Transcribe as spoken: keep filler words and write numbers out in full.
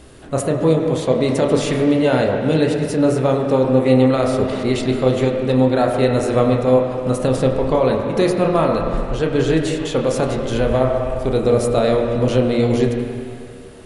Następują po sobie i cały czas się wymieniają. My, leśnicy, nazywamy to odnowieniem lasu. Jeśli chodzi o demografię, nazywamy to następstwem pokoleń. I to jest normalne. Żeby żyć, trzeba sadzić drzewa, które dorastają i możemy je użytkować.